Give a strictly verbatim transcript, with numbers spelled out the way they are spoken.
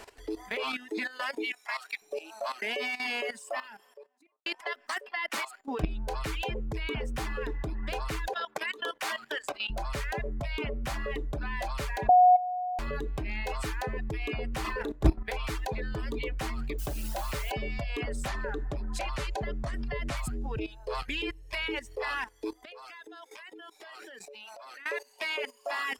Veio de longe, mas que me interessa. E tá contra do escurinho, me testa. Vem com a boca no cantozinho, aperta, vai, aperta, aperta. Veio de longe, mas que me interessa. E tá contra do escurinho, me testa. Vem com a boca no cantozinho, aperta,